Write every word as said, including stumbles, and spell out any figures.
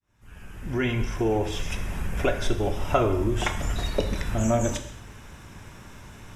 reinforced flexible hose, and I'm going to